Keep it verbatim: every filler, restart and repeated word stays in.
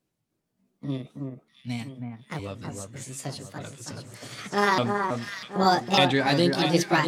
Mm-hmm. Man, man, I love this. This is such a fun episode. Uh, um, well, Andrew, I think you just brought